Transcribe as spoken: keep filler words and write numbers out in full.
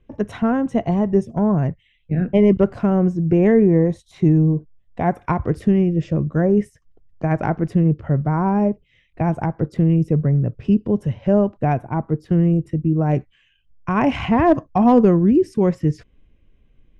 the time to add this on. Yeah. And it becomes barriers to God's opportunity to show grace, God's opportunity to provide, God's opportunity to bring the people to help, God's opportunity to be like, I have all the resources.